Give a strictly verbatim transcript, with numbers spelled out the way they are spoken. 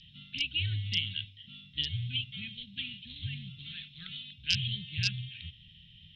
Begin stand-up. This week we will be joined by our special guest,